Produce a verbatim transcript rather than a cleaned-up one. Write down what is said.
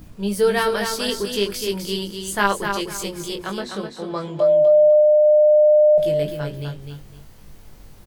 ꯃꯤꯖꯣꯔꯥꯝ ꯑꯁꯤ ꯎꯆꯦꯛꯁꯤꯡꯒꯤ, ꯁꯥ ꯎꯆꯦꯛꯁꯤꯡꯒꯤ ꯑꯃꯁꯨꯡ ꯎꯃꯪꯒꯤ ꯂꯩꯐꯝꯅꯤ꯫